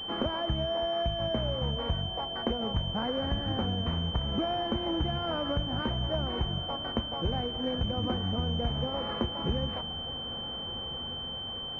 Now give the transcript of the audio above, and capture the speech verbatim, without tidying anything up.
Lightning, dove and thunder, dove.